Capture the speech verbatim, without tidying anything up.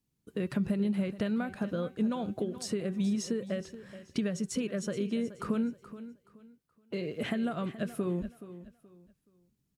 kampagnen her i Danmark har været enormt god til at vise, at diversitet altså ikke kun øh, handler om at få